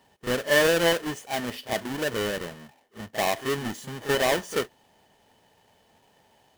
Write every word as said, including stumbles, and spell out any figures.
Der Euro ist eine stabile Währung und dafür müssen Voraussetzungen